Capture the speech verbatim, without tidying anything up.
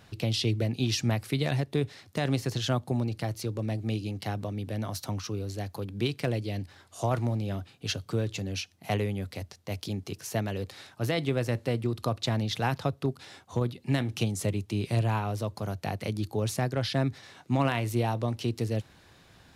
tevékenységben is megfigyelhető, természetesen a kommunikációban meg még inkább, amiben azt hangsúlyozzák, hogy béke legyen, harmónia és a kölcsönös előnyöket tekintik szem előtt. Az Egyövezett egy út kapcsán is láthattuk, hogy nem kényszeríti rá az akaratát egyik országra sem. Malajziában kétezer